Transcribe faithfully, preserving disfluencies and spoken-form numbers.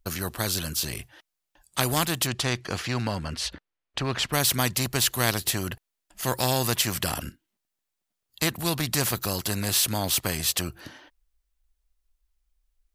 of your presidency. I wanted to take a few moments to express my deepest gratitude for all that you've done. It will be difficult in this small space to